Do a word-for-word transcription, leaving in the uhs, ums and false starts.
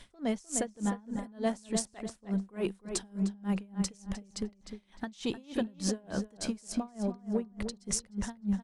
"Miss," said the man, in a less respectful and grateful tone than Maggie anticipated, and she even observed that he smiled and winked at his companion.